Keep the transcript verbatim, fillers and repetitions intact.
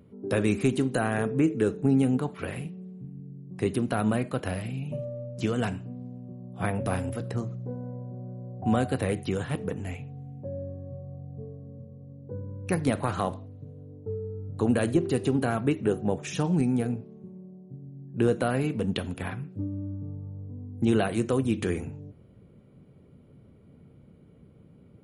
Tại vì khi chúng ta biết được nguyên nhân gốc rễ thì chúng ta mới có thể chữa lành hoàn toàn vết thương, mới có thể chữa hết bệnh này. Các nhà khoa học cũng đã giúp cho chúng ta biết được một số nguyên nhân đưa tới bệnh trầm cảm, như là yếu tố di truyền,